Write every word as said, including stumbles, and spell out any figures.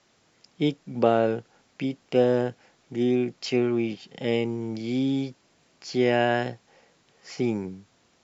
Iqbal Peter Gilchrist and Yee Chia Hsing